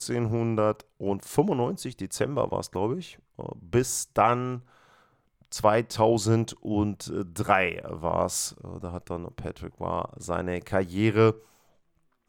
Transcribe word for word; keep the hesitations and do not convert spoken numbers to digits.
neunzehnhundertfünfundneunzig, Dezember war es, glaube ich, bis dann zweitausenddrei war es. Da hat dann Patrick Roy seine Karriere